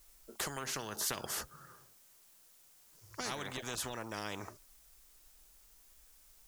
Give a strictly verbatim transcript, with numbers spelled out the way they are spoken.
commercial itself. I, I would give this one a nine.